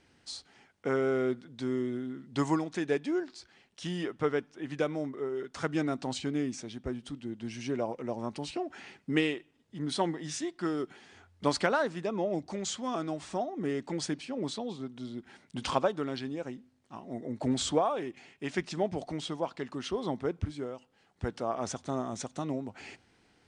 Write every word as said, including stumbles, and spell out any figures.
euh, de, de volonté d'adultes qui peuvent être évidemment euh, très bien intentionnés. Il ne s'agit pas du tout de, de juger leur, leurs intentions. Mais il me semble ici que dans ce cas-là, évidemment, on conçoit un enfant, mais conception au sens de, de, du travail de l'ingénierie. Hein, on, on conçoit, et effectivement, pour concevoir quelque chose, on peut être plusieurs. On peut être un certain, un certain nombre.